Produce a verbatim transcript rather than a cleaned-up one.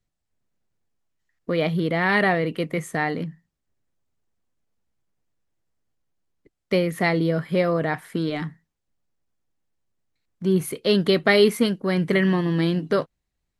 Voy a girar a ver qué te sale. Te salió geografía. Dice, ¿en qué país se encuentra el monumento